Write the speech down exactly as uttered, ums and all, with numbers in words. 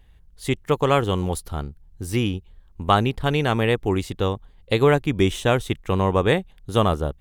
চিত্ৰকলাৰ জন্মস্থান, যি বাণী থানী নামেৰে পৰিচিত এগৰাকী বেশ্যাৰ চিত্ৰণৰ বাবে জনাজাত।